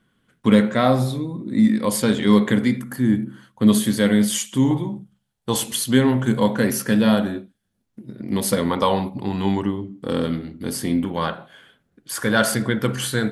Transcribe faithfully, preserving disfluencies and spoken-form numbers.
Por acaso, e- ou seja, eu acredito que quando eles fizeram esse estudo, eles perceberam que, ok, se calhar, eh, não sei, eu mandar um, um número, ahm, assim do ar, se calhar cinquenta por cento